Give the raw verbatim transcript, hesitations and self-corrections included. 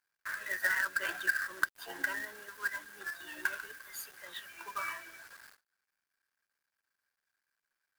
azahabwa igifungo kingana nibura n'igihe yari asigaje kubaho.